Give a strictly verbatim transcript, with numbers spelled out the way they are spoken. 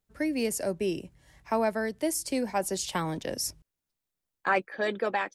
previous O B. However, this too has its challenges. I could go back